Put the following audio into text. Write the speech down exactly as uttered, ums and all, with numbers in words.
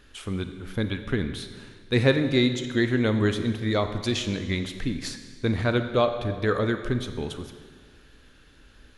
from the offended prince, they had engaged greater numbers into the opposition against peace than had adopted their other principles with